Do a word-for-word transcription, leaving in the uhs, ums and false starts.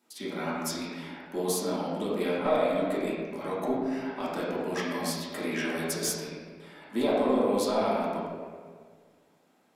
v rámci pôstneho obdobia, ale aj inokedy v roku, a to je pobožnosť krížovej cesty. Via Dolorosa